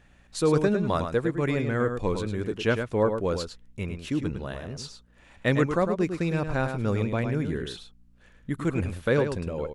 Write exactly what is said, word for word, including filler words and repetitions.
So within a month, everybody in Mariposa knew that Jeff Thorpe was in Cuban lands and would probably clean up half a million by New Year's. You couldn't have failed to know it.